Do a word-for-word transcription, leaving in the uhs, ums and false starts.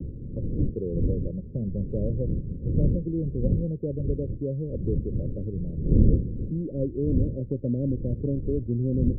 Sampai है प्रशासन के लिए इंतजामिया ने क्या बंदोबस्त किया है, अब देख के साथ नाम। सी आई ए ने ऐसे तमाम मुसाफिरों को जिन्होंने